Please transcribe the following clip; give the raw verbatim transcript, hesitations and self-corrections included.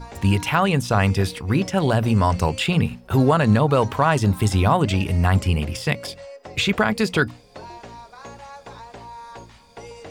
The Italian scientist Rita Levi-Montalcini, who won a Nobel Prize in Physiology in nineteen eighty-six. She practiced her